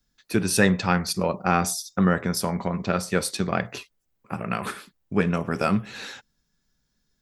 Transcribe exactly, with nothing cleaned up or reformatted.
to the same time slot as American Song Contest just to like, I don't know, win over them.